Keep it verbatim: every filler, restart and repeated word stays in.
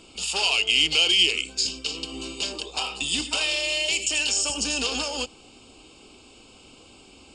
Froggy ninety-eight. You play ten songs in a row.